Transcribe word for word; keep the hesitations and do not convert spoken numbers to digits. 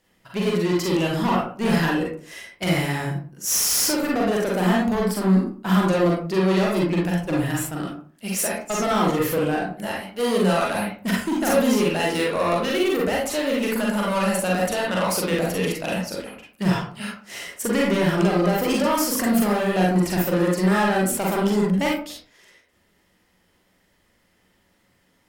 Vilket vi tydligen har. Det är härligt. Eh, så vill jag bara berätta att det här är en podd som handlar om att du och jag vill bli bättre med hästarna. Exakt. Att man aldrig fullär. Nej, vi är nördar. Ja. Så vi gillar ju och vi vill bli bättre, vi vill kunna ta hand om våra hästar bättre, men också bli bättre ryttare såklart. Ja. ja. Så det är det det handlar om. Därför idag så ska ni få höra att ni träffade veterinären Staffan Lidbeck.